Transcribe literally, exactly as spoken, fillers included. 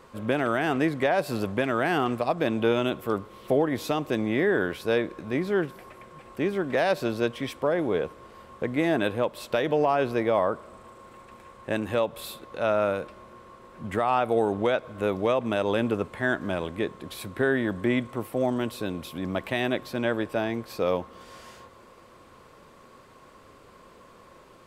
It's been around. These gases have been around. I've been doing it for forty something years. They, these are, these are gases that you spray with. Again, it helps stabilize the arc and helps uh, drive or wet the weld metal into the parent metal, get superior bead performance and mechanics and everything. So